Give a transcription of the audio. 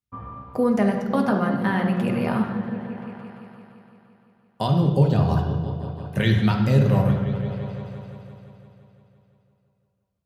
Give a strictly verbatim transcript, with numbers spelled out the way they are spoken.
Kuuntelet Otavan äänikirjaa. Anu Ojala. Ryhmä Error.